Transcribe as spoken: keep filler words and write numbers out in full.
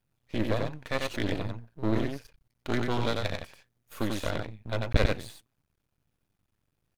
Hufen, Cellfilion, wyth, dwy fil a deg, Phwysau, Nan Peris.